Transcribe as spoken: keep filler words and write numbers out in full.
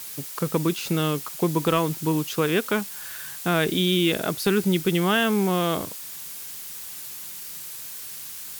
как обычно, какой бэкграунд был у человека, а, и абсолютно не понимаем, а